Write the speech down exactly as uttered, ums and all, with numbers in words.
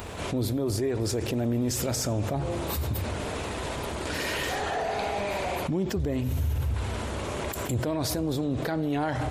com os meus erros aqui na ministração, tá? Muito bem. Então nós temos um caminhar